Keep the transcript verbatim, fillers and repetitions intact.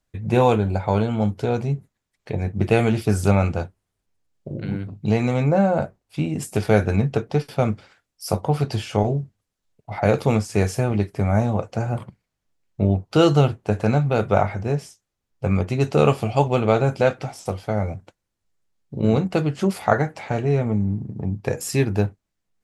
الدول اللي حوالين المنطقة دي كانت بتعمل ايه في الزمن ده. و- امم. لأن منها في استفادة إن أنت بتفهم ثقافة الشعوب وحياتهم السياسية والاجتماعية وقتها، وبتقدر تتنبأ بأحداث لما تيجي تقرا في الحقبة اللي بعدها تلاقيها بتحصل فعلا. وانت بتشوف حاجات حالية من من تأثير ده.